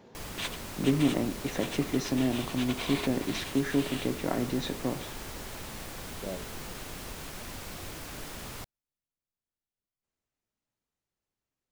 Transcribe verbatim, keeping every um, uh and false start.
Being an effective listener and communicator is crucial to get your ideas across. Right.